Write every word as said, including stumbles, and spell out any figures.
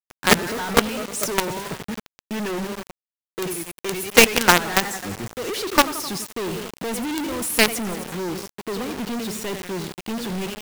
and the family. So, you know, it's, it's taken like that. Okay. So if she comes to stay, there's really no setting of rules. Because when you begin to set rules, you begin to make